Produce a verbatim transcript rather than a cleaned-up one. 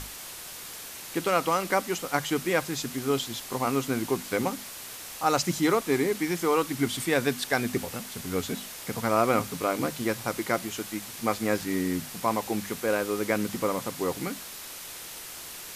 Και τώρα το αν κάποιος αξιοποιεί αυτές τις επιδόσεις προφανώς είναι δικό του θέμα, αλλά στη χειρότερη, επειδή θεωρώ ότι η πλειοψηφία δεν τις κάνει τίποτα σε επιδόσεις και το καταλαβαίνω αυτό το πράγμα, και γιατί θα πει κάποιος ότι μας νοιάζει που πάμε ακόμη πιο πέρα εδώ, δεν κάνουμε τίποτα με αυτά που έχουμε.